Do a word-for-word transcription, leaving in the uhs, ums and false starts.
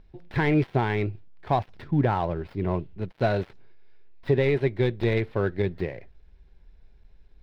tiny sign costs two dollars, you know, that says, today's a good day for a good day.